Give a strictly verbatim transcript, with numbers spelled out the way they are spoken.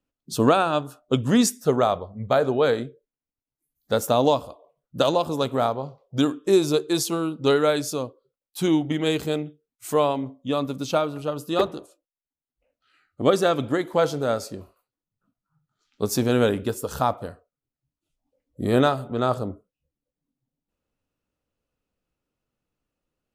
So Rav agrees to Rabbah. And by the way, that's the halacha. The halacha is like Rabbah. There is a Isser D'Oraisa to be meichen from Yontif to Shabbos, from Shabbos to Yontif. Rabbi, I have a great question to ask you. Let's see if anybody gets the chap here. Yena Menachem.